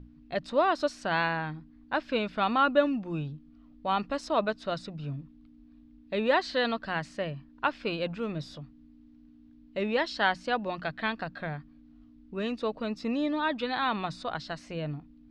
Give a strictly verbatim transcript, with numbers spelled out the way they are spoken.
Ɛtoa so saa, afei mframa bembui, wampɛ sɛ ɔbɛtoa so biom. Awia hyerɛ no kaa sɛ, afei aduru me so. Awia hyɛ ase abɔ nkakra nkakra, wei nti ɔkwantuni no adwene amma so ahyɛseɛ no.